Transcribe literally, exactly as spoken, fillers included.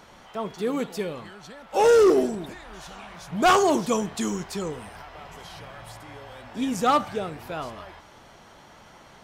Don't do it to him. Oh! Melo, don't do it to him. Ease up, young fella.